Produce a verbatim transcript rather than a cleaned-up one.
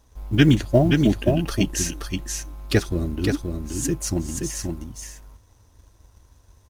deux mille trente, deux mille trente, Trix, Trix, quatre-vingt-deux, quatre-vingt-deux, sept cent dix, sept cent dix.